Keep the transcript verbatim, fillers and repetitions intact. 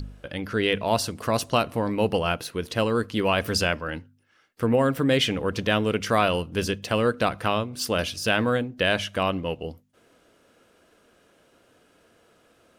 and create awesome cross-platform mobile apps with Telerik U I for Xamarin. For more information or to download a trial, visit telerik.com slash Xamarin dash Gone Mobile.